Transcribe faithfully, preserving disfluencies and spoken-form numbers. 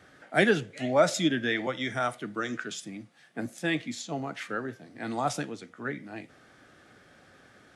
I just bless you today, what you have to bring, Christine, and thank you so much for everything. And last night was a great night.